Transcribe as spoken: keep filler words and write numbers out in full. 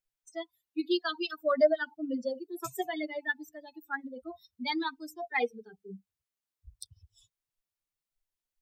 क्योंकि काफी अफोर्डेबल आपको मिल जाएगी। तो सबसे पहले गाइस आप इसका जाके फ्रंट देखो, देन मैं आपको इसका प्राइस बताती हूँ।